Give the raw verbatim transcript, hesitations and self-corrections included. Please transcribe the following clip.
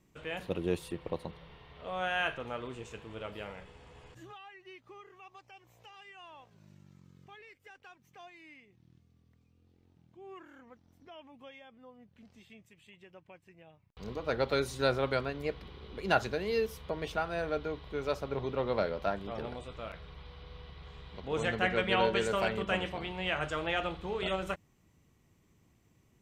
czterdzieści procent. Oe, to na luzie się tu wyrabiamy. Zwolnij, kurwa, bo tam stoją! Policja tam stoi! Kurwa, znowu go jebną i pięć tysięcy przyjdzie do płacenia. No do tego to jest źle zrobione, nie... Inaczej, to nie jest pomyślane według zasad ruchu drogowego, tak? I no, no może tak. Bo, bo już jak tak by miało być, to one tutaj nie powinny jechać, a one jadą tu i one za...